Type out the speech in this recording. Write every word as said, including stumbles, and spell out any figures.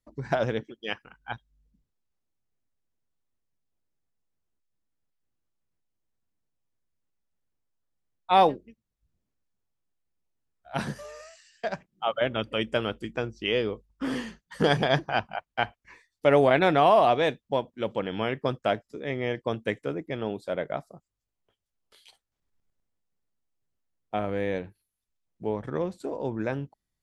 Madre mía. Au. A ver, no estoy tan, no estoy tan ciego. Pero bueno, no, a ver, po- lo ponemos en el contacto, en el contexto de que no usara gafas. A ver, ¿borroso o blanco?